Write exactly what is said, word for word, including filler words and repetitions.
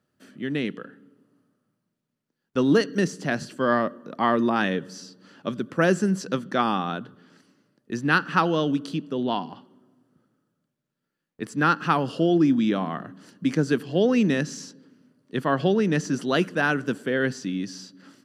your neighbor. The litmus test for our, our lives of the presence of God is not how well we keep the law. It's not how holy we are. Because if holiness, if our holiness is like that of the Pharisees,